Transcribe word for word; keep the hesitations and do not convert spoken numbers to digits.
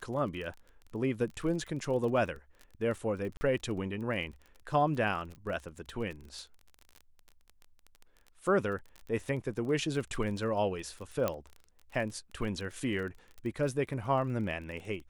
Columbia, believe that twins control the weather, therefore they pray to wind and rain, "Calm down, breath of the twins." Further, they think that the wishes of twins are always fulfilled. Hence, twins are feared, because they can harm the man they hate.